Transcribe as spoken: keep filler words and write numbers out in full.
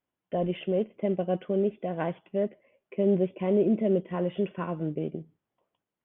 Da die Schmelztemperatur nicht erreicht wird, können sich keine intermetallischen Phasen bilden.